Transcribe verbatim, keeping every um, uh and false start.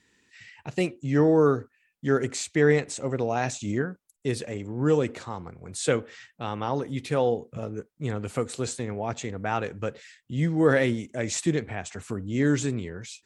I think your, your experience over the last year is a really common one. So um, I'll let you tell uh, the, you know, the folks listening and watching about it, but you were a, a student pastor for years and years.